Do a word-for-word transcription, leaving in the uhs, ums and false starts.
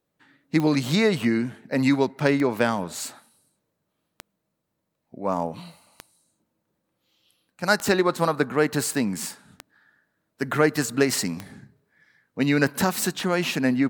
He will hear you and you will pay your vows. Wow. Can I tell you what's one of the greatest things? The greatest blessing. When you're in a tough situation and you